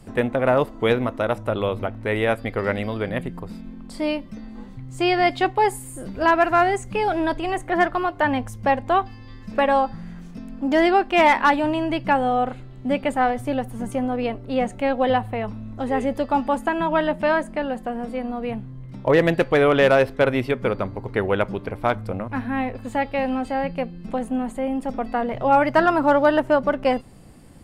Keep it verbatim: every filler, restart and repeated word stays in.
setenta grados puedes matar hasta las bacterias, microorganismos benéficos. Sí, sí, de hecho pues la verdad es que no tienes que ser como tan experto, pero yo digo que hay un indicador de que sabes si lo estás haciendo bien, y es que huela feo. O sea, si tu composta no huele feo, es que lo estás haciendo bien. Obviamente puede oler a desperdicio, pero tampoco que huela putrefacto, ¿no? Ajá, o sea, que no sea de que pues no esté insoportable. O ahorita a lo mejor huele feo porque